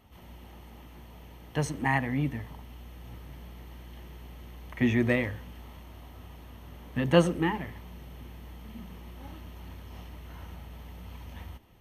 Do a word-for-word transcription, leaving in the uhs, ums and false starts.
Doesn't matter either. Because you're there. It doesn't matter.